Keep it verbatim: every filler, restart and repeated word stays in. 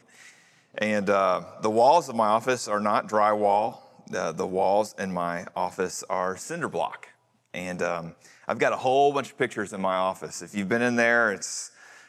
And uh, the walls of my office are not drywall. Uh, the walls in my office are cinder block. And um, I've got a whole bunch of pictures in my office. If you've been in there, it's